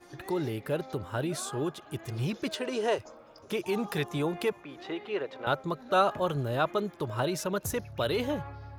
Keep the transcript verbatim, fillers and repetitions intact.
को लेकर तुम्हारी सोच इतनी पिछड़ी है कि इन कृतियों के पीछे की रचनात्मकता और नयापन तुम्हारी समझ से परे है।